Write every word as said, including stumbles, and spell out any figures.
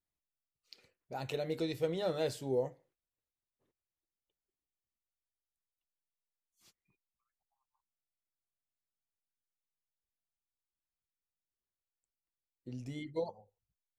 Beh, anche l'amico di famiglia non è il suo? Il divo?